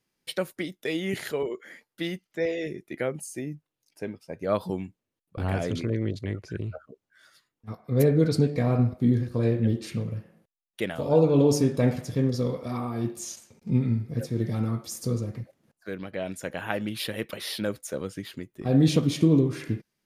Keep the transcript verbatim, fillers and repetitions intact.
Doch bitte einkommen, bitte, die ganze Zeit. Jetzt haben wir gesagt, ja komm. Nein, so schlimm ist es nicht gewesen. Ja, wer würde es nicht gerne bei euch ein bisschen mitschnurren? Genau. Von allen, die los sind, denken sich immer so, ah, jetzt, mm, jetzt würde ich gerne noch etwas dazu sagen. Jetzt würde man gerne sagen, hey Mischa, heb eine Schnauze, was ist mit dir? Hey Mischa, bist du lustig?